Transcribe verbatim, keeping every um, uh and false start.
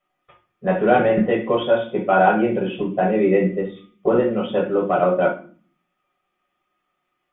Naturalmente, cosas que para alguien resultan evidentes pueden no serlo para otra.